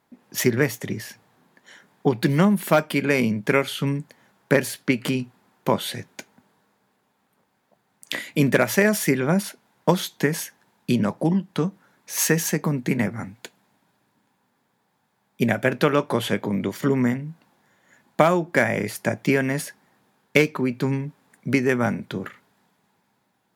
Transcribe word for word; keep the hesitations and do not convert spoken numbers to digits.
Silvestris, ut non facile introrsum perspici posset. Intraseas silvas hostes in occulto sese continebant. In aperto loco secundu flumen, paucae stationes equitum videbantur.